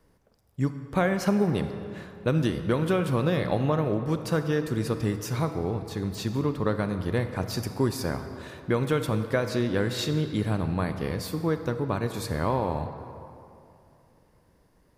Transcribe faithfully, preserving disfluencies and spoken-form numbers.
육팔삼공님, 람디, 명절 전에 엄마랑 오붓하게 둘이서 데이트하고 지금 집으로 돌아가는 길에 같이 듣고 있어요. 명절 전까지 열심히 일한 엄마에게 수고했다고 말해주세요.